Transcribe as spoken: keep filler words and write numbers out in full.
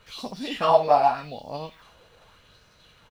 เขาไม่ยอมมาหาหมอ